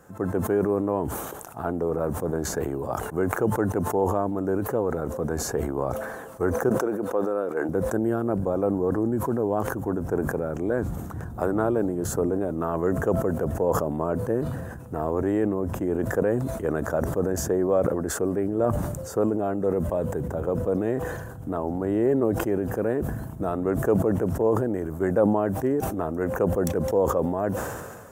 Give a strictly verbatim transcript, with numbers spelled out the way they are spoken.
வெட்கப்பட்டு போயிடுவோம், ஆண்டவர் அற்புதம் செய்வார். வெட்கப்பட்டு போகாமல் இருக்க அவர் அற்புதம் செய்வார். வெட்கத்திற்கு பதிலாக ரெண்டு தனியான பலன் வரும்னு கூட வாக்கு கொடுத்துருக்கிறார்ல. அதனால் நீங்கள் சொல்லுங்கள், நான் வெட்கப்பட்டு போக மாட்டேன், நான் அவரையே நோக்கி இருக்கிறேன், எனக்கு அற்புதம் செய்வார். அப்படி சொல்கிறீங்களா? சொல்லுங்கள் ஆண்டவரை பார்த்து, தகப்பனே நான் உண்மையே நோக்கி இருக்கிறேன், நான் வெட்கப்பட்டு போக நீர் விட மாட்டீர், நான் வெட்கப்பட்டு போக மாட்டேன்.